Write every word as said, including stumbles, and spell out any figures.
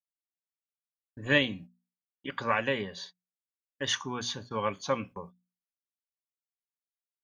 Dayen, yeqḍeɛ layas, acku ass-a tuɣal d tameṭṭut.